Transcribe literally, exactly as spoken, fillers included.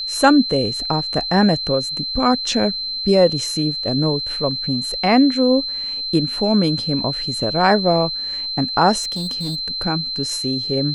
Some days after Anatole's departure, Pierre received a note from Prince Andrew informing him of his arrival and asking him to come to see him.